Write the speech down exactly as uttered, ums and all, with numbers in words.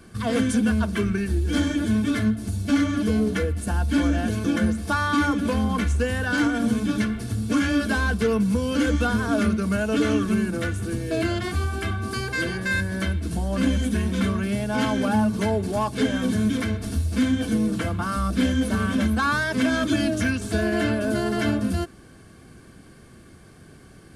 I cannot believe the type for esto es pavón será. Without the moon about the man of the arena sea. In the morning, signorina, while go walking through the mountains and I come in to sail.